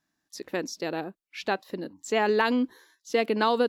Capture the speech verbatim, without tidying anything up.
Sequenz, der da stattfindet. Sehr lang, sehr genau wird